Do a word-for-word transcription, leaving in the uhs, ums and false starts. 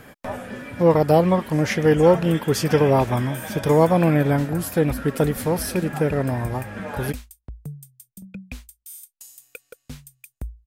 Ora Dalmor conosceva i luoghi in cui si trovavano. Si trovavano nelle anguste e inospitali fosse di Terranova, così